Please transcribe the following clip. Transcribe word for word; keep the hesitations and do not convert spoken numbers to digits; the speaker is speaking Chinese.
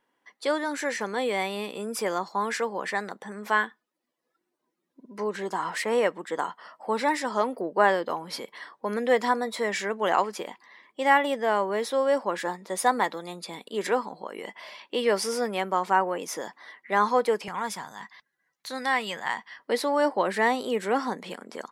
究竟是什么原因引起了黄石火山的喷发？不知道，谁也不知道。火山是很古怪的东西，我们对它们确实不了解。意大利的维苏威火山在三百多年前一直很活跃，一九四四年爆发过一次，然后就停了下来。自那以来，维苏威火山一直很平静。